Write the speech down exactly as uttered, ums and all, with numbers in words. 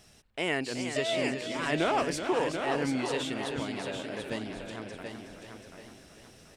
And a musician. And, I know, it's cool. And a musician is playing at a venue.